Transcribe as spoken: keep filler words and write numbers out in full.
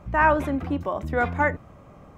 thousand people through a part